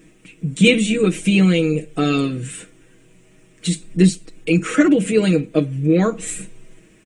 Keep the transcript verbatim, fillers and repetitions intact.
gives you a feeling of just this incredible feeling of, of warmth